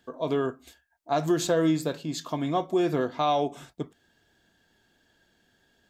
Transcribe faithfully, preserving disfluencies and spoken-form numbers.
or other adversaries that he's coming up with, or how the